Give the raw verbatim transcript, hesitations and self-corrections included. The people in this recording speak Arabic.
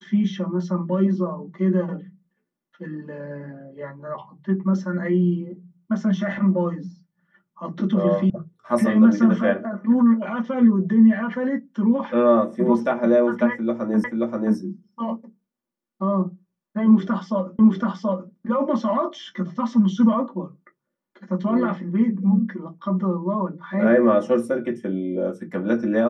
فيشة مثلا بايظة أو كده في ال يعني لو حطيت مثلا أي مثلا شاحن بايظ حطيته في اه، الفيشة، تلاقي حصلت قبل مثلا كده فعلا. فجأة النور قفل والدنيا قفلت، تروح اه، في تبص مفتاح، الاقي مفتاح في تلاقي اللوحة نزل. اللوحة نزل. ساقط. اه، تلاقي مم. المفتاح ساقط، المفتاح ساقط. لو ما سقطش كانت هتحصل مصيبة أكبر، كانت هتولع مم. في البيت ممكن لا قدر الله ولا اي، حاجة. مع شورت سيركت في ال- في الكابلات اللي هي